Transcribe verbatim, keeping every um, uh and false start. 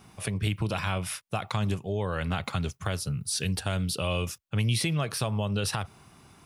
I think people that have that kind of aura and that kind of presence in terms of, I mean, you seem like someone that's happy